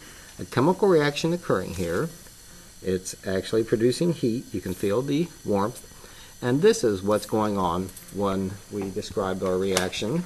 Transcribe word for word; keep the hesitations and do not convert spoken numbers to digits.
a chemical reaction occurring here. It's actually producing heat. You can feel the warmth. And this is what's going on when we described our reaction.